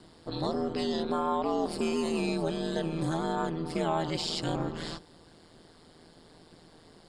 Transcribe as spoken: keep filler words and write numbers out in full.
أمر بالمعروف ولا انهى عن فعل الشر.